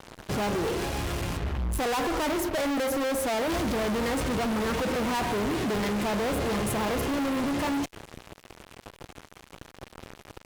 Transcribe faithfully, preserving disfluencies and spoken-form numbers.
Jadi, selaku kadis P M D Sulsel, Jawa Dinas juga mengaku prihatin dengan kades yang seharusnya menunjukkan